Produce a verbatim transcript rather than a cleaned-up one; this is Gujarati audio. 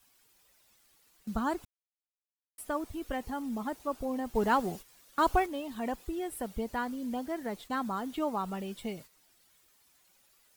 ભારત સૌથી પ્રથમ મહત્વપૂર્ણ પુરાવો આપણને હડપ્પીય સભ્યતાની નગર રચનામાં જોવા મળે છે.